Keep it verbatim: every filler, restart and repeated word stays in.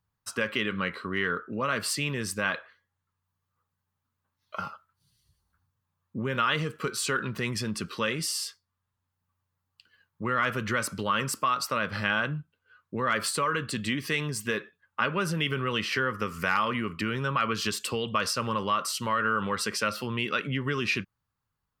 decade of my career, what I've seen is that uh, when I have put certain things into place, where I've addressed blind spots that I've had, where I've started to do things that I wasn't even really sure of the value of doing them. I was just told by someone a lot smarter or more successful than me, like, you really should